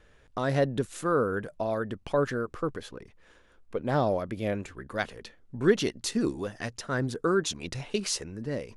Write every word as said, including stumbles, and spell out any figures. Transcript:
I had deferred our departure purposely, but now I began to regret it. Bridget, too, at times urged me to hasten the day.